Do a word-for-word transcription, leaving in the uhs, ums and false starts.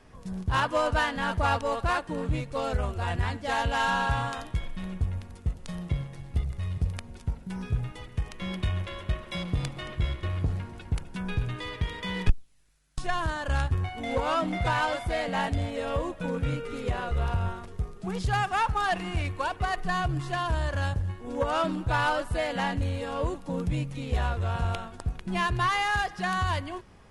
abo bana kwabo kakubikoronga na njala. Shahara uo mkaosela niyo ukubikiaga, mwisho wa mwari kwa pata mshahara uo mkaosela niyo ukubikiaga. Nyama yocha